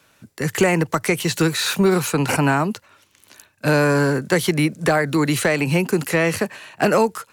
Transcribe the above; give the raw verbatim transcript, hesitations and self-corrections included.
kleine pakketjes drugs smurfen genaamd. Uh, dat je die daar door die veiling heen kunt krijgen. En ook